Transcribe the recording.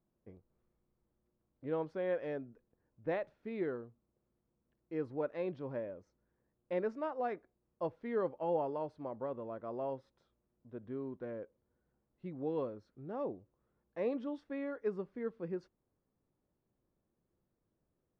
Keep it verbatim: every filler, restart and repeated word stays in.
You know what I'm saying? And that fear is what Angel has. And it's not like a fear of, oh, I lost my brother. Like I lost the dude that he was. No. Angel's fear is a fear for his